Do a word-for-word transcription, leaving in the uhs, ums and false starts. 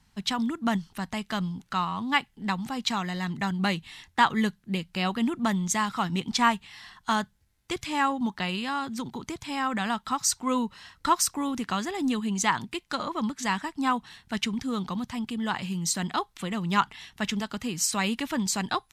ở trong nút bần và tay cầm có ngạnh đóng vai trò là làm đòn bẩy, tạo lực để kéo cái nút bần ra khỏi miệng chai. À, Tiếp theo, một cái uh, dụng cụ tiếp theo đó là corkscrew. Corkscrew thì có rất là nhiều hình dạng, kích cỡ và mức giá khác nhau, và chúng thường có một thanh kim loại hình xoắn ốc với đầu nhọn, và chúng ta có thể xoáy cái phần xoắn ốc